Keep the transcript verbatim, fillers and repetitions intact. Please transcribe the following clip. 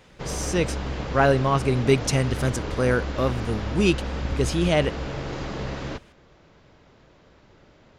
six, Riley Moss getting Big Ten Defensive Player of the Week because he had